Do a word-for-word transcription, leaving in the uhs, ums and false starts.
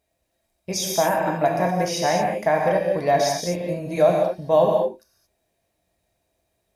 Es fa amb la carn de xai, cabra, pollastre, indiot, bou.